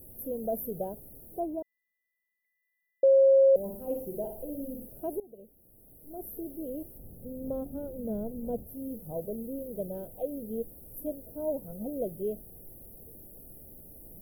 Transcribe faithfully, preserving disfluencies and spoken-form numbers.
ꯁꯦꯝꯕꯁꯤꯗ ꯀꯌꯥ ꯍꯥꯏꯁꯤꯗ ꯑꯩ ꯊꯥꯖꯗ꯭ꯔꯦ꯫ ꯃꯁꯤꯗꯤ ꯃꯍꯥꯛꯅ ꯃꯆꯤ ꯐꯥꯎꯕ ꯂꯦꯡꯗꯅ ꯑꯩꯒꯤ ꯁꯦꯟꯈꯥꯎ ꯍꯥꯡꯍꯜꯂꯒꯦ